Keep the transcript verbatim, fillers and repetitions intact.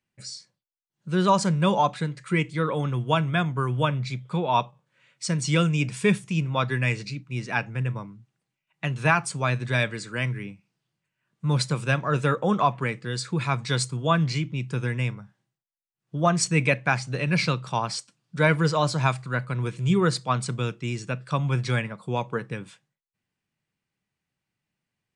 There's also no option to create your own one-member, one-jeep co-op, since you'll need fifteen modernized jeepneys at minimum. And that's why the drivers are angry. Most of them are their own operators who have just one jeepney to their name. Once they get past the initial cost, drivers also have to reckon with new responsibilities that come with joining a cooperative.